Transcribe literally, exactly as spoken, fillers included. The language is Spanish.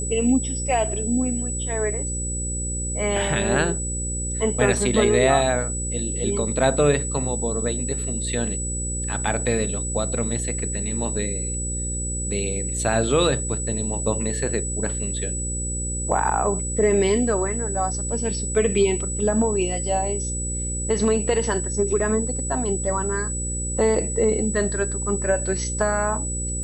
tiene muchos teatros muy, muy chéveres. Eh, Ajá. Bueno, sí, entonces, la bueno, yo, idea, el, el sí, contrato es como por veinte funciones, aparte de los cuatro meses que tenemos de, de ensayo, después tenemos dos meses de puras funciones. wow, tremendo, bueno, la vas a pasar súper bien porque la movida ya es, es muy interesante. Seguramente que también te van a, te- te- dentro de tu contrato está